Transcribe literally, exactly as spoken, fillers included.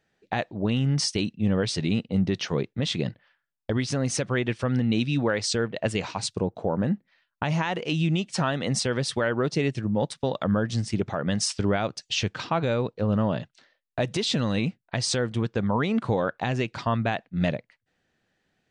at Wayne State University in Detroit, Michigan. I recently separated from the Navy, where I served as a hospital corpsman. I had a unique time in service where I rotated through multiple emergency departments throughout Chicago, Illinois. Additionally, I served with the Marine Corps as a combat medic.